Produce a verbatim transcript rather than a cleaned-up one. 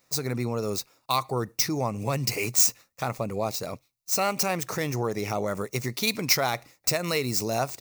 also going to be one of those awkward two-on-one dates. Kind of fun to watch, though. Sometimes cringeworthy, however. If you're keeping track, ten ladies left.